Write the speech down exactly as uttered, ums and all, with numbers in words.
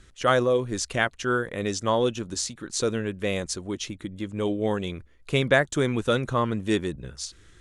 Shiloh, his capture, and his knowledge of the secret southern advance of which he could give no warning, came back to him with uncommon vividness.